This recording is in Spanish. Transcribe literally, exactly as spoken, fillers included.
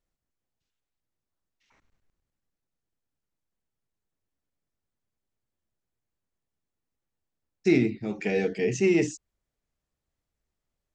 Sí, ok, ok. Sí, es-